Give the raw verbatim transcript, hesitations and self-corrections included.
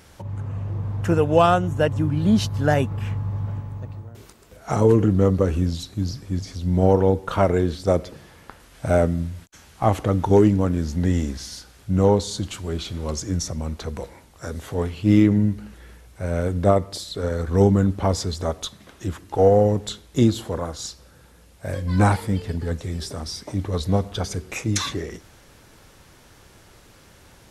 to the ones that you least like. I will remember his, his, his, his moral courage that um, after going on his knees, no situation was insurmountable. And for him, uh, that uh, Roman passage that if God is for us, uh, nothing can be against us. It was not just a cliche.